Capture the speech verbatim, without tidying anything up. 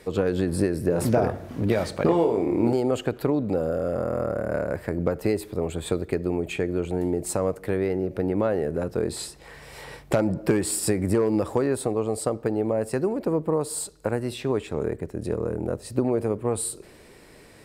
Продолжают жить здесь, в диаспоре. Да, в диаспоре. Ну, мне немножко трудно как бы ответить, потому что все-таки, я думаю, человек должен иметь самооткровение и понимание, да, то есть, там, то есть, где он находится, он должен сам понимать. Я думаю, это вопрос, ради чего человек это делает, да, то есть, я думаю, это вопрос